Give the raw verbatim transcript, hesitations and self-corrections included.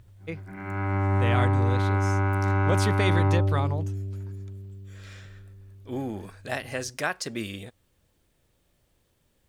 They are delicious. What's your favorite dip, Ronald? Ooh, that has got to be